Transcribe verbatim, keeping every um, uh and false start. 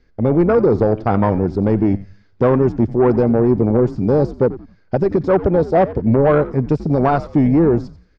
I mean, we know those old-time owners, and maybe the owners before them were even worse than this, but I think it's opened us up more in just in the last few years